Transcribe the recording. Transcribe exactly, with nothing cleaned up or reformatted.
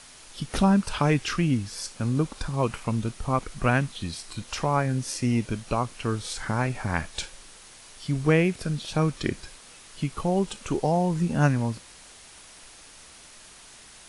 He climbed high trees and looked out from the top branches to try and see the doctor's high hat. He waved and shouted. He called to all the animals.